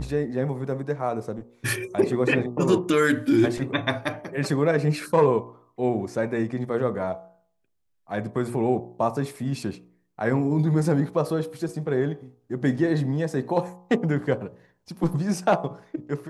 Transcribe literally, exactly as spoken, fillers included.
já, já envolvido na vida errada, sabe? Aí chegou assim, a gente Todo falou. torto. Aí chegou, ele chegou na gente e falou: Ô, sai daí que a gente vai jogar. Aí depois ele falou: Ô, passa as fichas. Aí um, um dos meus amigos passou as fichas assim pra ele. Eu peguei as minhas e saí correndo, cara. Tipo, bizarro. Eu